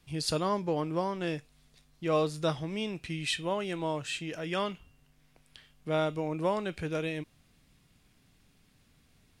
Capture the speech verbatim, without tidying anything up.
سلام به عنوان یازدهمین پیشوای ما شیعیان و به عنوان پدر